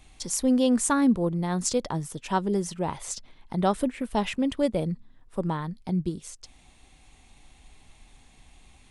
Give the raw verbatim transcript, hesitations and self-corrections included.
A swinging signboard announced it as the Traveller's Rest and offered refreshment within for man and beast.